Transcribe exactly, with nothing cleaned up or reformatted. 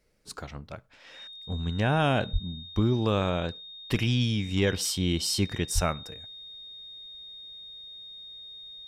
скажем так. У меня было три версии Secret Santa.